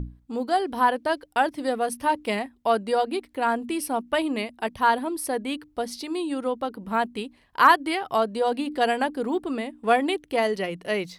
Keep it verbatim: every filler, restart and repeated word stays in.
मुगल भारतक अर्थव्यवस्थाकेँ औद्योगिक क्रान्तिसँ पहिने अठारहम सदीक पश्चिमी यूरोपक भाँति आद्य औद्योगीकरणक रूपमे वर्णित कयल जाइत अछि।